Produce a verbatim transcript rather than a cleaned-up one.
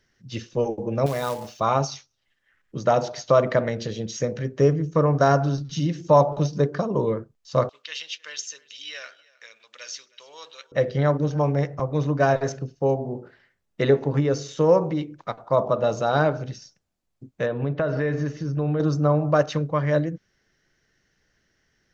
de fogo não é algo fácil. Os dados que historicamente a gente sempre teve foram dados de focos de calor. Só que o que a gente percebia no Brasil todo é que em alguns momentos, alguns lugares que o fogo ele ocorria sob a copa das árvores, é, muitas vezes esses números não batiam com a realidade.